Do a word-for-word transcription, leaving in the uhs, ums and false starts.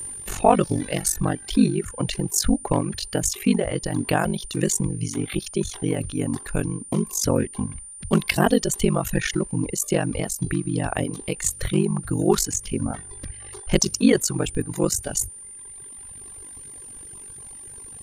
Forderung erstmal tief und hinzu kommt, dass viele Eltern gar nicht wissen, wie sie richtig reagieren können und sollten. Und gerade das Thema Verschlucken ist ja im ersten Babyjahr ein extrem großes Thema. Hättet ihr zum Beispiel gewusst, dass